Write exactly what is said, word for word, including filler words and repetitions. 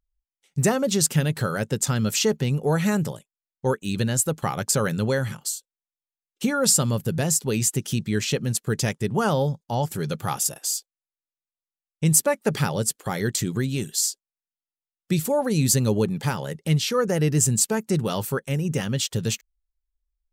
Damages can occur at the time of shipping or handling, or even as the products are in the warehouse. Here are some of the best ways to keep your shipments protected well all through the process. Inspect the pallets prior to reuse. Before reusing a wooden pallet, ensure that it is inspected well for any damage to the structure.